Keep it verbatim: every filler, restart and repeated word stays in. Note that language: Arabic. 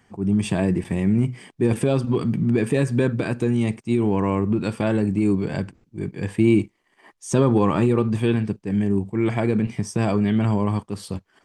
ودي مش عادي، فاهمني؟ بيبقى في أسباب، بيبقى في أسباب بقى تانية كتير ورا ردود أفعالك دي، وبيبقى بيبقى في سبب ورا أي رد فعل أنت بتعمله، وكل حاجة بنحسها أو نعملها وراها قصة.